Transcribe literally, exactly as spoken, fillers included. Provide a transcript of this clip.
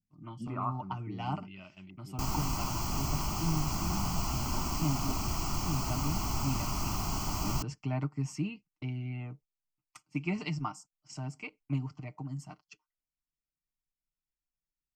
No solo awesome hablar, no solo contar cosas íntimas, sino también divertir. Entonces, claro que sí. Eh, si quieres, es más, ¿sabes qué? Me gustaría comenzar yo.